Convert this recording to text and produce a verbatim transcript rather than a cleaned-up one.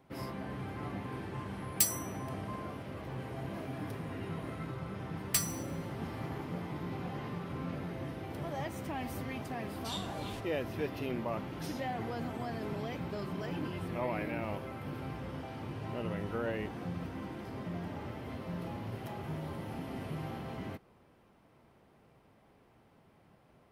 Times three times five. Yeah, it's fifteen bucks. Too bad it wasn't one of them la those ladies. Oh, I know. That would have been great.